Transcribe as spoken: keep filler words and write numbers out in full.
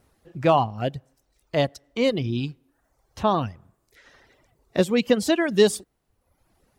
God at any time. As we consider this